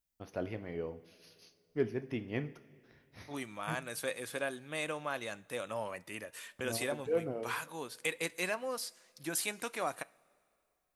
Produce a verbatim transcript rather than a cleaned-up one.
Nostalgia me dio el sentimiento. Uy, mano, eso, eso era el mero maleanteo. No, mentiras. Pero sí No, éramos yo muy no. vagos. Er- er- éramos, yo siento que bacán.